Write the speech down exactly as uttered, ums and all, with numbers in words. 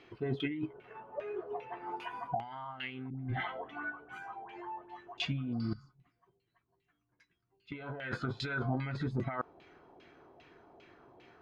Okay, sweetie. Fine. Cheese. Gee, okay, so she says, we'll misuse the power.